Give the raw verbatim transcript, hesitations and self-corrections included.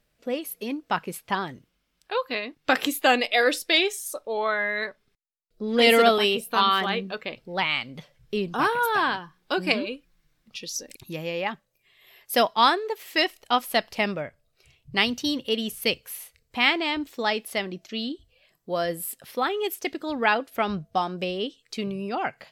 Place in Pakistan. Okay. Pakistan airspace or literally on flight? Okay. Land in Pakistan. Ah, okay. Mm-hmm. Interesting. Yeah, yeah, yeah. So on the fifth of September, nineteen eighty-six, Pan Am Flight seventy-three was flying its typical route from Bombay to New York.